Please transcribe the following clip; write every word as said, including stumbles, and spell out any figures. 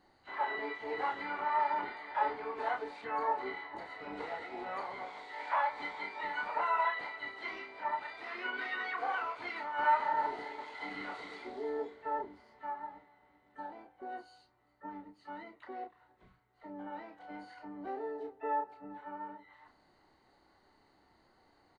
Make it on your own, and you'll never show me what's the letting know. I give you too hard to see, but do you really want to be alone? Feel it from the start, like this, when it's like grip, and my kiss can mend a broken heart.